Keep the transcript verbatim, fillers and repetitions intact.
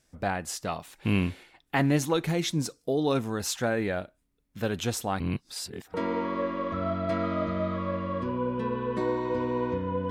bad stuff. Mm. And there's locations all over Australia that are just like... Mm.